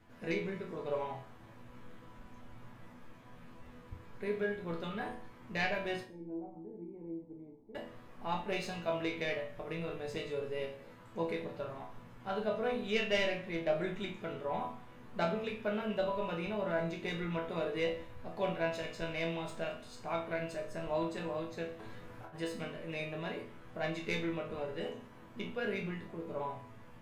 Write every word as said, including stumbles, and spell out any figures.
Rebuild கொடுக்குறோம். Rebuild கொடுத்தோம்னா data base ஃபைலெல்லாம் வந்து ரீஅரேஞ்ச் பண்ணி வச்சுட்டு ஆப்ரேஷன் கம்ப்ளீட்டட் அப்படின்னு ஒரு மெசேஜ் வருது. ஓகே கொடுத்துட்றோம். அதுக்கப்புறம் இயர் டைரக்டரி டபுள் கிளிக் பண்ணுறோம். டபுள் கிளிக் பண்ணால் இந்த பக்கம் பார்த்தீங்கன்னா ஒரு அஞ்சு டேபிள் மட்டும் வருது. Account transaction, name master, stock transaction, voucher voucher adjustment, இந்த இந்த மாதிரி ஒரு அஞ்சு டேபிள் மட்டும் வருது. இப்போ ரீபில்ட் கொடுக்குறோம்.